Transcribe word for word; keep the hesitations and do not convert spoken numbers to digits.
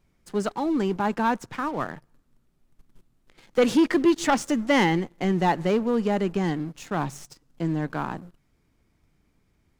was only by God's power, that he could be trusted then, and that they will yet again trust in their God.